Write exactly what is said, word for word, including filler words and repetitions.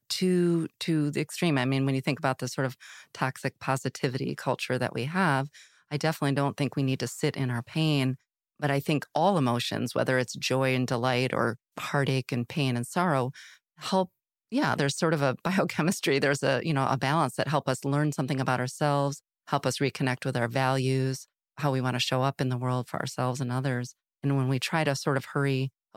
to to the extreme. I mean, when you think about the sort of toxic positivity culture that we have, I definitely don't think we need to sit in our pain. But I think all emotions, whether it's joy and delight or heartache and pain and sorrow, help. Yeah, there's sort of a biochemistry. There's a, you know, a balance that help us learn something about ourselves, help us reconnect with our values, how we want to show up in the world for ourselves and others. And when we try to sort of hurry